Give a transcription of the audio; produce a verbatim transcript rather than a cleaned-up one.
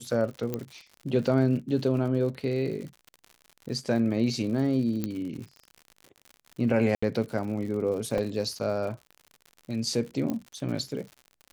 gusta harto porque yo también, yo tengo un amigo que está en medicina y, y en realidad le toca muy duro, o sea, él ya está en séptimo semestre